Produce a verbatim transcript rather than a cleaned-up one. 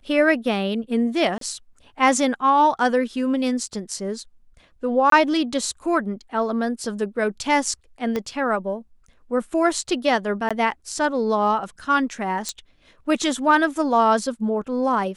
Here again, in this, as in all other human instances, the widely discordant elements of the grotesque and the terrible were forced together by that subtle law of contrast which is one of the laws of mortal life.